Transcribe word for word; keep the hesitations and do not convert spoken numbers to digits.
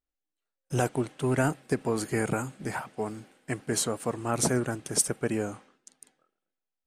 La cultura de posguerra de Japón empezó a formarse durante este período.